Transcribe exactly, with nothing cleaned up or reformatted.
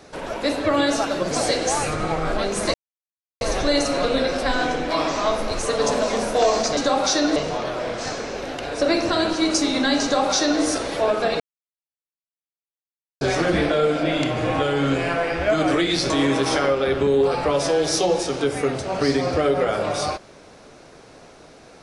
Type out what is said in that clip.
Fifth prize, number six. And in sixth place for the winning card of exhibitor number four, United Auctions. So a big thank you to United Auctions for a very... There's really no need, no good reason to use a Charolais bull across all sorts of different breeding programs.